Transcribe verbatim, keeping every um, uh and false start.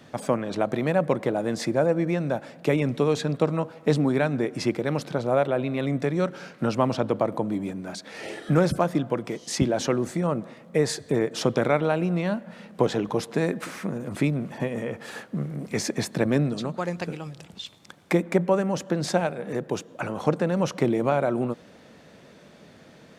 Razones. La primera, porque la densidad de vivienda que hay en todo ese entorno es muy grande y si queremos trasladar la línea al interior nos vamos a topar con viviendas. No es fácil porque si la solución es eh, soterrar la línea, pues el coste, en fin, eh, es, es tremendo, ¿no? Son cuarenta kilómetros. ¿Qué, qué podemos pensar? Eh, pues a lo mejor tenemos que elevar algunos...